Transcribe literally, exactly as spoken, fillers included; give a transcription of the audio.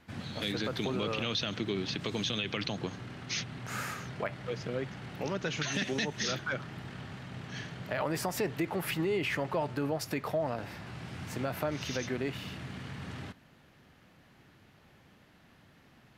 Alors, exactement. Bah, de... Puis là, c'est un peu, c'est pas comme si on n'avait pas le temps, quoi. Ouais. Ouais, c'est vrai. Pour moi, t'as choisi le bon moment pour la faire. Eh, on est censé être déconfiné et je suis encore devant cet écran là. C'est ma femme qui va gueuler.